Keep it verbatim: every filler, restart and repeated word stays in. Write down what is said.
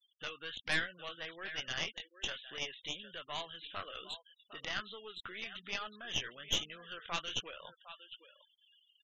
So this baron was a worthy knight, justly esteemed of all his fellows. The damsel was grieved beyond measure when she knew her father's will.